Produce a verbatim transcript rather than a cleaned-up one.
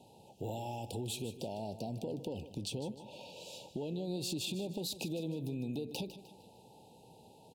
와, 더우시겠다. 땀 뻘뻘. 그쵸? 원영애 씨, 시내버스 기다리며 듣는데 택,